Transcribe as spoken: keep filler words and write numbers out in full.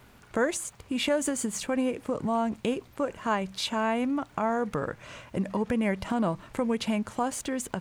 First, he shows us his twenty-eight foot long, eight foot high Chime Arbor, an open-air tunnel from which hang clusters of